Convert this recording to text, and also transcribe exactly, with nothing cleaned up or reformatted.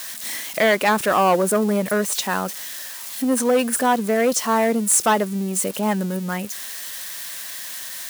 Eric, after all, was only an earth child, and his legs got very tired in spite of music and the moonlight.